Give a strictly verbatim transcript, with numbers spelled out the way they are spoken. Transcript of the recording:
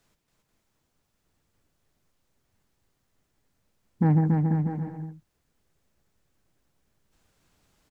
Hı hı hı hı hı.